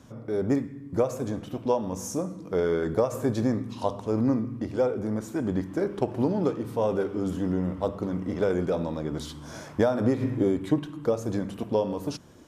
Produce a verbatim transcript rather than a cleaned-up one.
Bir gazetecinin tutuklanması, gazetecinin haklarının ihlal edilmesiyle birlikte toplumun da ifade özgürlüğünün hakkının ihlal edildiği anlamına gelir. Yani bir Kürt gazetecinin tutuklanması